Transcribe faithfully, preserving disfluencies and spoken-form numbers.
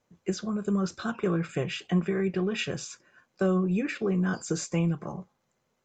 is one of the most popular fish and very delicious, though usually not sustainable.